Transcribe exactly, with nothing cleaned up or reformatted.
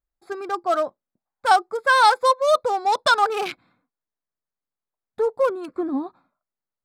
休みだからたくさん遊ぼうと思ったのに。どこに行くの？